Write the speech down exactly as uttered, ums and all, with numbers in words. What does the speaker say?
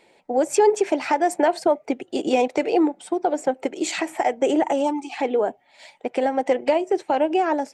بصي وانتي في الحدث نفسه ما بتبقي يعني بتبقي مبسوطة، بس ما بتبقيش حاسة قد ايه الأيام دي حلوة. لكن لما ترجعي تتفرجي على